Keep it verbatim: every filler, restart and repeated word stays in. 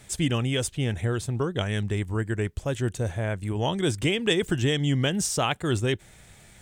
Speed on E S P N Harrisonburg. I am Dave Riggert. A pleasure to have you along. It is game day for J M U men's soccer as they